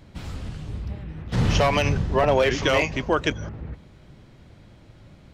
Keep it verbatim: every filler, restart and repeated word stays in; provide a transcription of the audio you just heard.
Shaman, run away from me. Keep working.